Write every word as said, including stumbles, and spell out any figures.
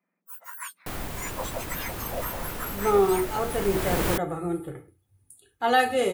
అవతరించారు కూడా భగవంతుడు. అలాగే